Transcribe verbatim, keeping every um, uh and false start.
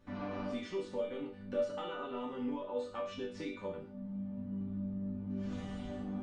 Sie schlussfolgern, dass alle Alarme nur aus Abschnitt C kommen.